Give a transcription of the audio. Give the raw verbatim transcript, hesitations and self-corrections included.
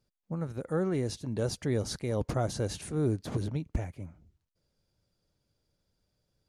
One of the earliest industrial-scale processed foods was meatpacking.